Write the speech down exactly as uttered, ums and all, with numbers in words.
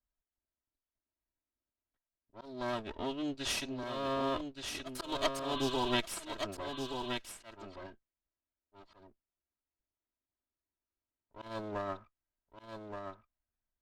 Vallahi abi onun dışında onun dışında atama atama da görmek isterdim. Atama da görmek isterdim ben. Vallahi vallahi.